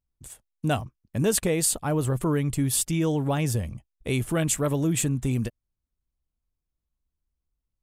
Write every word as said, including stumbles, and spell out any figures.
No, in this case, I was referring to Steel Rising, a French Revolution-themed